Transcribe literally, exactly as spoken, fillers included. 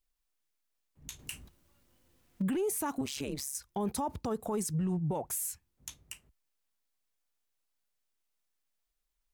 Green circle shapes on top turquoise blue box.